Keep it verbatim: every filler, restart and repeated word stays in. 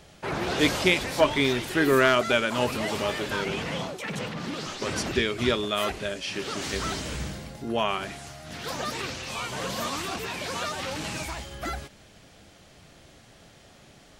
They can't fucking figure out that an ultimate's about to hit him. But still, he allowed that shit to hit him. Why?